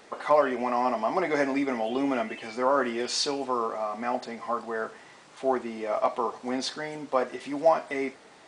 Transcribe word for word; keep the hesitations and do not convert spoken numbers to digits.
what color you want on them. I'm going to go ahead and leave them aluminum because there already is silver uh, mounting hardware for the uh, upper windscreen, but if you want a